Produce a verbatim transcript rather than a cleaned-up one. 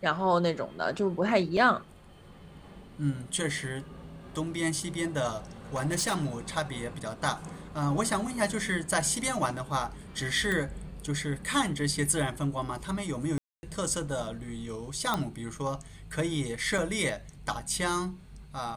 然后那种的就不太一样。嗯，确实，东边西边的玩的项目差别比较大。嗯、呃，我想问一下，就是在西边玩的话，只是就是看这些自然风光吗？他们有没有特色的旅游项目？比如说可以狩猎、打枪啊、呃，